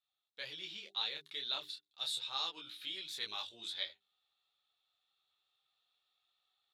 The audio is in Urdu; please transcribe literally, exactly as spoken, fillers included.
پہلی ہی آیت کے لفظ اصحاب الفیل سے ماخوذ ہے۔